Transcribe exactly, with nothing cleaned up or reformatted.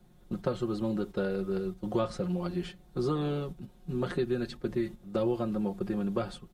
تاسو به زموږ د ګواښ سره مواجه شئ. زه مخکې دې نه چې په دې دعوه غندم او په دې باندې بحث